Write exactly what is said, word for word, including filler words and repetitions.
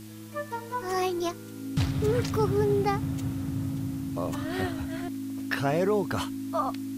あにゃ、うんこ踏んだ。あ、帰ろうか。あ